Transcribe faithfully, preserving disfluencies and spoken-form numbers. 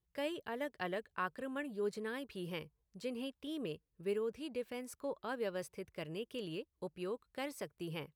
कई अलग अलग आक्रमण योजनाएँ भी हैं जिन्हें टीमें विरोधी डिफ़ेंस को अव्यवस्थित करने के लिए उपयोग कर सकती हैं।